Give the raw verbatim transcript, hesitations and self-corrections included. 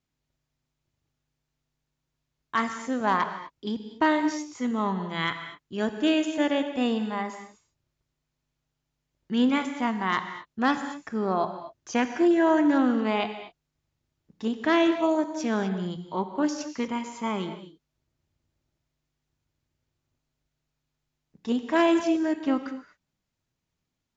明日は一般質問が予定されています。皆様、マスクを着用の上、議会傍聴にお越しください。議会事務局